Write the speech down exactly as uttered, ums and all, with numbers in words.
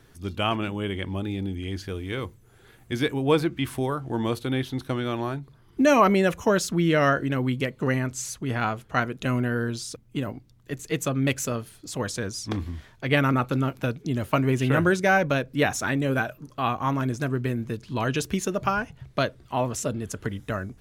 The dominant way to get money into the A C L U. Is it? Was it before? Were most donations coming online? No, I mean, of course we are, you know, we get grants, we have private donors, you know, it's it's a mix of sources. Mm-hmm. Again, I'm not the, the you know, fundraising sure. numbers guy, but yes, I know that uh, online has never been the largest piece of the pie, but all of a sudden it's a pretty darn